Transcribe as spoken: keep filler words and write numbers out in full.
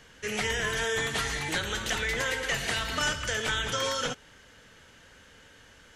நம்ம தமிழ்நாட்டை காப்பாத்த நாடோறும்